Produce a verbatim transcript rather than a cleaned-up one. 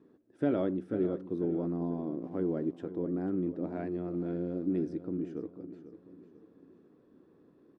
Fele annyi feliratkozó van a Hajóágyi csatornán, mint ahányan nézik a műsorokat.